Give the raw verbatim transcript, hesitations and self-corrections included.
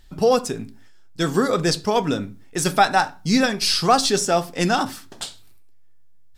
important. The root of this problem is the fact that you don't trust yourself enough.